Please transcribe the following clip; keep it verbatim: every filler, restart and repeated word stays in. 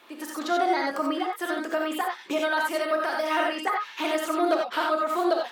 Si te escucho ordenando comida, solo en tu camisa, viendo la ciudad de muerta de la risa. En nuestro mundo, amor profundo.